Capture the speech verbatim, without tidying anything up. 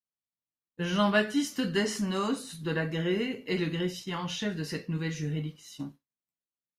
Jean-Baptiste Desnos de La Grée est le greffier en chef de cette nouvelle juridiction.